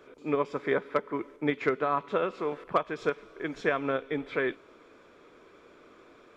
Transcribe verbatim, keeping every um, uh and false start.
nos a fi effacu nicio data, so what is in siamna intre